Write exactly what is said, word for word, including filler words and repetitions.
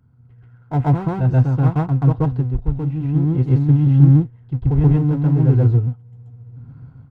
Enfin, la SARA importe des produits finis et semi-finis qui proviennent notamment de la zone.